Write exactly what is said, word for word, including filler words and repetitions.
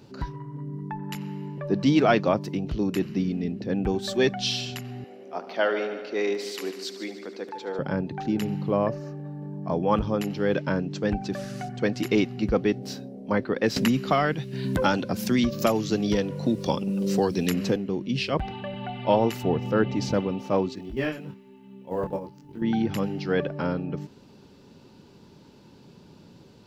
The deal I got included the Nintendo Switch, a carrying case with screen protector and cleaning cloth, a one hundred twenty-eight gigabit micro S D card, and a three thousand yen coupon for the Nintendo eShop, all for thirty-seven thousand yen, or about three hundred